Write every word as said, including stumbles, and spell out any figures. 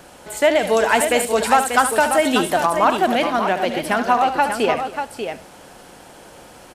Ցրել է, որ այսպես կոչված կասկածելի տղամարդը մեր հանրապետության քաղաքացի է։